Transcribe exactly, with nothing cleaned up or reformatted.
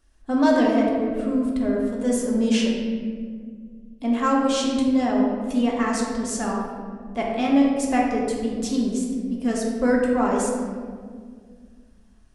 Her mother had reproved her for this omission. And how was she to know, Thea asked herself, that Anna expected to be teased because Bert Rice